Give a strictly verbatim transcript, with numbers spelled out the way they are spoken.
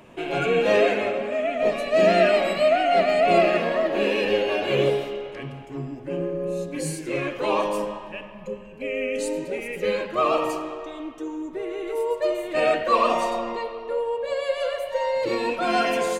Denn du bist der Gott, denn du bist der Gott.